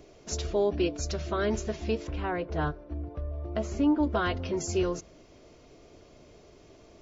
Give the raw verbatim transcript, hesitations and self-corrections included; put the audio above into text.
four bits defines the fifth character. A single byte conceals